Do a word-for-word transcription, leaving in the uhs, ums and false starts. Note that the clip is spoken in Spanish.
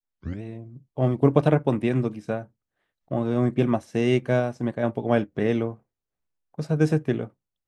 Eh, como mi cuerpo está respondiendo quizás, como que veo mi piel más seca, se me cae un poco más el pelo, cosas de ese estilo.